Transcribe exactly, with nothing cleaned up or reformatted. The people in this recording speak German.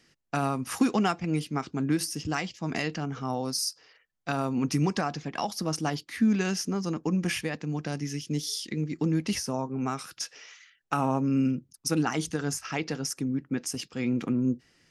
ähm, früh unabhängig macht. Man löst sich leicht vom Elternhaus. Ähm, und die Mutter hatte vielleicht auch so was leicht Kühles, ne? So eine unbeschwerte Mutter, die sich nicht irgendwie unnötig Sorgen macht. Ähm, so ein leichteres, heiteres Gemüt mit sich bringt. Und